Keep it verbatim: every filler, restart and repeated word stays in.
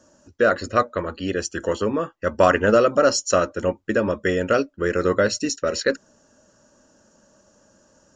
Peaksid hakkama kiiresti kosuma ja paari nädala pärast saate noppida oma peenralt või rõdukastist värsket